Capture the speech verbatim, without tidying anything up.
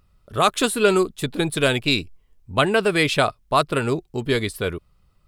రాక్షసులను చిత్రించడానికి బణ్ణద వేష పాత్రను ఉపయోగిస్తారు.